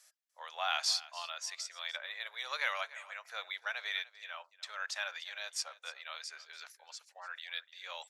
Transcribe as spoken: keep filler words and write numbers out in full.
or less on a sixty million dollars. And we look at it, we're like, man, we don't feel like we renovated, you know, two hundred ten of the units of the, you know, it was, a, it was a, almost a four hundred unit deal.